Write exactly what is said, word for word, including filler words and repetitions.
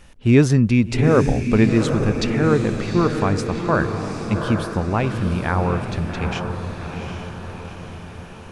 He is indeed terrible, but it is with a terror that purifies the heart and keeps the life in the hour of temptation.